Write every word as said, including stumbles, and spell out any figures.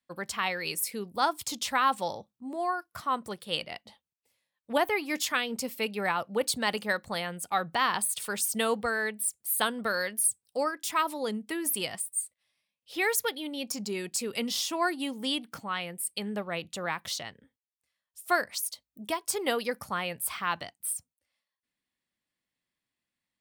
for retirees who love to travel more complicated. Whether you're trying to figure out which Medicare plans are best for snowbirds, sunbirds, or travel enthusiasts, here's what you need to do to ensure you lead clients in the right direction. First, get to know your clients' habits.